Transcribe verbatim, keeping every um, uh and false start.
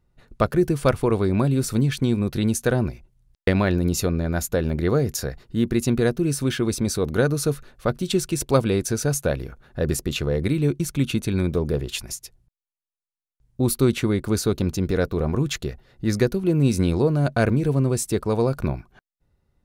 покрыты фарфоровой эмалью с внешней и внутренней стороны. Эмаль, нанесенная на сталь, нагревается и при температуре свыше восьмисот градусов фактически сплавляется со сталью, обеспечивая грилю исключительную долговечность. Устойчивые к высоким температурам ручки изготовлены из нейлона, армированного стекловолокном.